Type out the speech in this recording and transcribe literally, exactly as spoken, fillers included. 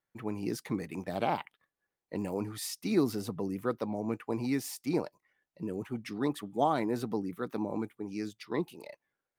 when he is committing that act. And no one who steals is a believer at the moment when he is stealing. And no one who drinks wine is a believer at the moment when he is drinking it.